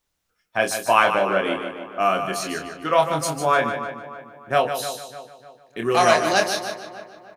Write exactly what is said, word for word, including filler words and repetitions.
has five already uh, this year. Good offensive line. It helps. It really All right, helps. Let's